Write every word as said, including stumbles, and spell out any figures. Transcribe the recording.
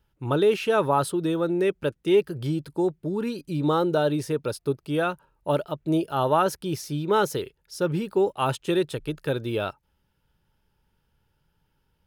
Malaysia Vasudevan ने प्रत्येक गीत को पूरी ईमानदारी से प्रस्तुत किया और अपनी आवाज़ की सीमा से सभी को आश्चर्यचकित कर दिया।